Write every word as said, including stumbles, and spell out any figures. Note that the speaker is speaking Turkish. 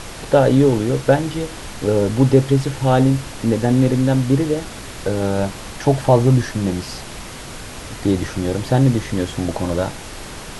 daha iyi oluyor. Bence e, bu depresif halin nedenlerinden biri de e, çok fazla düşünmemiz diye düşünüyorum. Sen ne düşünüyorsun bu konuda?